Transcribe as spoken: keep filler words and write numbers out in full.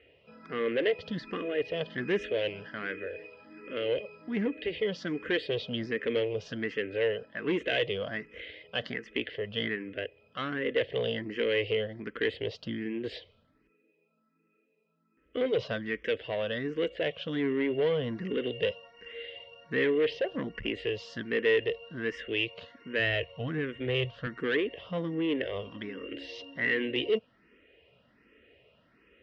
On the next two spotlights after this one, however, uh, we hope to hear some Christmas music among the submissions, or at least I do. I, I can't speak for Jaden, but I definitely enjoy hearing the Christmas tunes. On the subject of holidays, let's actually rewind a little bit. There were several pieces submitted this week that would have made for great Halloween ambience, and the